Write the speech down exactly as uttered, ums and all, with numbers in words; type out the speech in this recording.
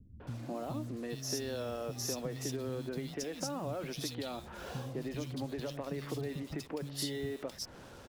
Voilà, mais c'est, euh, c'est, on va essayer de, de réitérer ça. Voilà, je sais qu'il y a, il y a des gens qui m'ont déjà parlé, il faudrait éviter Poitiers parce